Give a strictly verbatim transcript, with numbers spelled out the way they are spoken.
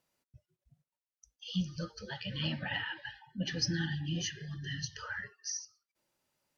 He looked like an Arab, which was not unusual in those parts.